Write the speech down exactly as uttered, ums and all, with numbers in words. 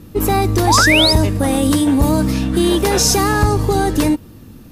再多些回应我一个小火点。